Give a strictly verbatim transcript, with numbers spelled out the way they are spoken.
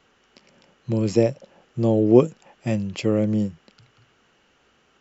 Mozell Norwood and Jeremiah